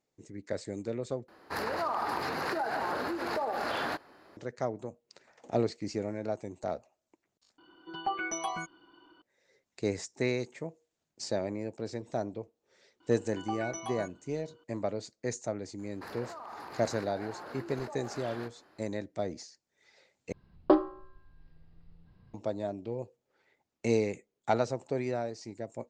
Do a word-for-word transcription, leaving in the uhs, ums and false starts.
identificación de los autores, recaudo a los que hicieron el atentado. Que este hecho se ha venido presentando desde el día de antier en varios establecimientos carcelarios y penitenciarios en el país, acompañando eh, a las autoridades, siga